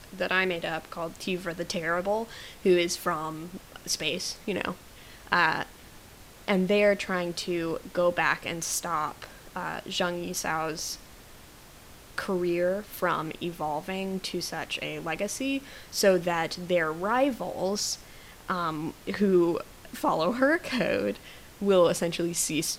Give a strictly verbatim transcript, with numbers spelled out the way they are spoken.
that I made up called Tuvra the Terrible, who is from space, you know. Uh, and they're trying to go back and stop uh, Zheng Yisao's career from evolving to such a legacy, so that their rivals, um, who follow her code, will essentially cease